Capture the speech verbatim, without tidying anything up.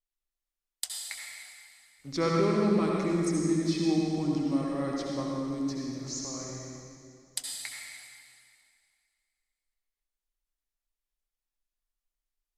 Jadolo Mackenzie ne chiwo puonj marach mag weche Nyasaye.